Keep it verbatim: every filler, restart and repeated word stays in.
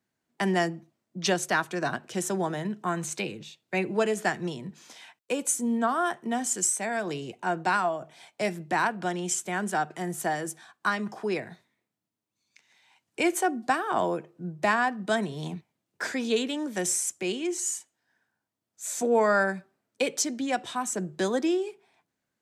and then just after that, kiss a woman on stage, right? What does that mean? It's not necessarily about if Bad Bunny stands up and says, I'm queer. It's about Bad Bunny creating the space for it to be a possibility